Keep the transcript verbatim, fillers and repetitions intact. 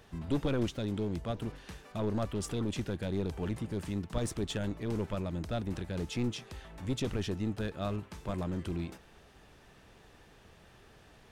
După reușita din două mii patru, a urmat o strălucită carieră politică, fiind paisprezece ani europarlamentar, dintre care cinci vicepreședinte al Parlamentului